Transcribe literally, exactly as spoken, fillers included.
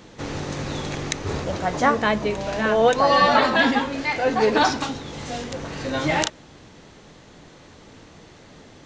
Kaca? Tajik lah. Oh, tajik.